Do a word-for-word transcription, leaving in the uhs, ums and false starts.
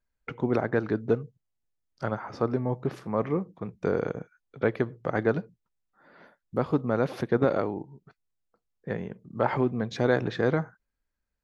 ركوب العجل جدا. انا حصل لي موقف في مره، كنت آه، راكب عجله، باخد ملف كده او يعني بحود من شارع لشارع.